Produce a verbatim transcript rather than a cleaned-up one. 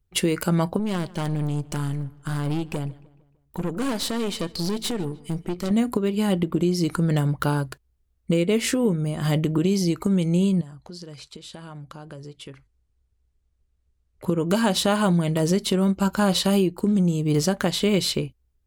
Chweka makumi ataano n'etaano ahari igana. Kuruga aha shaaha ishatu z'ekiro empita n'ekuba eri aha degrees ikumi na mukaaga. Reero eshuume aha degrees ikumi niina kuzirahika eshaaha mukaaga z'ekiro. Kuruga aha shaaha mwenda z'ekiro mpaka aha shaaha ikumi n'ibiri z'akasheeshe